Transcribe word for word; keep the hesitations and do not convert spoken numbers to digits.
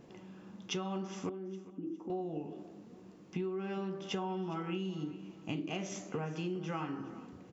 John Franz Nicole, Burrell Jean Marie, and S. Rajendran.